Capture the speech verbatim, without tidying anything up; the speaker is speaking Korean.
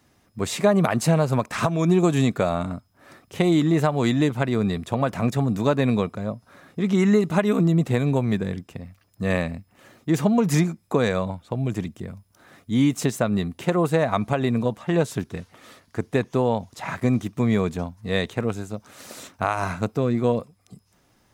뭐 시간이 많지 않아서 막 다 못 읽어주니까. 케이 일이삼오 일일팔이오 님 정말 당첨은 누가 되는 걸까요? 이렇게 일일팔이오 님이 되는 겁니다. 이렇게. 예. 이 선물 드릴 거예요. 선물 드릴게요. 이이칠삼 님 캐롯에 안 팔리는 거 팔렸을 때 그때 또 작은 기쁨이 오죠. 예, 캐롯에서 아, 또 이거